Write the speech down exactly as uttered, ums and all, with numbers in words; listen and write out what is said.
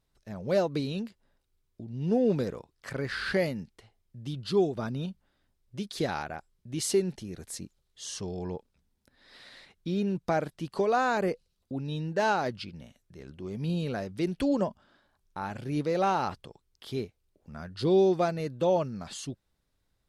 and well-being, un numero crescente di giovani dichiara di sentirsi solo. In particolare, un'indagine del duemilaventuno ha rivelato che una giovane donna su